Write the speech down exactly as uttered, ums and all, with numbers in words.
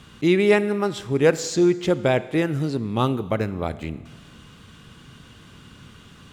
ای V ین منٛز ہُرٮ۪ر سۭتۍ چھےٚ بیٹرین ہٕنٛز منٛگ بڑن واجیٚنۍ۔